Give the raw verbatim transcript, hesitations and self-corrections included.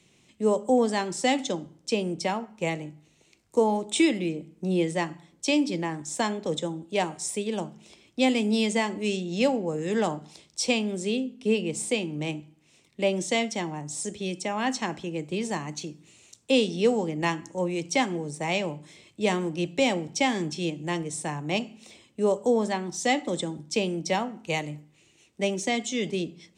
要恶上手中紧交改领，个纪律严上经济能生活中要细路，因为严上与业务娱乐，侵袭佢嘅性命。领袖讲完四篇教化差篇嘅第二节，爱业务嘅人我与江湖在哦，让佢保护江界人嘅生命，要恶上手中紧交改领。领袖主题